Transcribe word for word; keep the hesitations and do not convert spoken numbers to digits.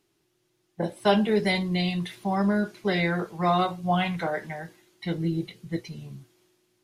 The Thunder then named former player Rob Weingartner to lead the team.